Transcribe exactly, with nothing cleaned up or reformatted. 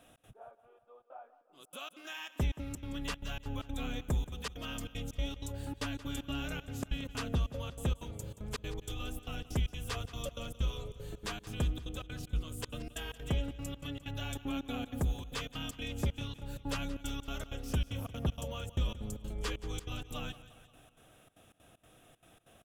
Но зона один мне дать по кайфу, ты мамы лечил. Так было раньше, а дома все, где было слаще, зато то все. Как же тут дальше, но зона один мне дать по кайфу, ты мамы лечил. Так было раньше, а дома все, где было слаще.